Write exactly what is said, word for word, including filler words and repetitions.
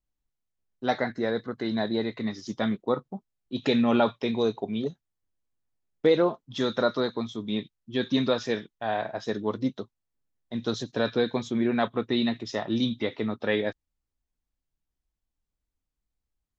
la cantidad de proteína diaria que necesita mi cuerpo y que no la obtengo de comida, pero yo trato de consumir, yo tiendo a ser, a, a ser gordito, entonces trato de consumir una proteína que sea limpia, que no traiga.